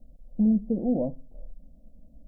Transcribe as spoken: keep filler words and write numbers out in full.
Nyser åt.